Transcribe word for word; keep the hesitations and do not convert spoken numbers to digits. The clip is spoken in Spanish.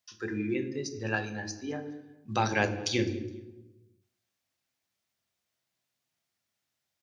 supervivientes de la dinastía Bagration.